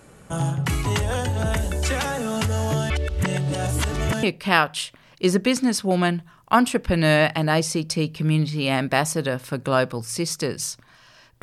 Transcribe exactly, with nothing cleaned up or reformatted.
Couch is a businesswoman, entrepreneur and A C T community ambassador for Global Sisters.